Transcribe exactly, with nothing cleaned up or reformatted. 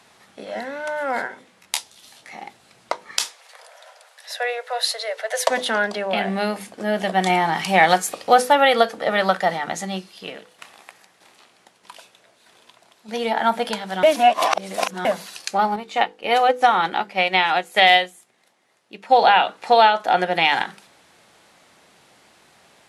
Yeah. Okay. So what are you supposed to do? Put the switch on, do what? And move, move the banana. Here, let's let's everybody look. Everybody look at him. Isn't he cute? Lita, I don't think you have it on. It is not. Well, let me check. Oh, it's on. Okay, now it says you pull out. Pull out on the banana.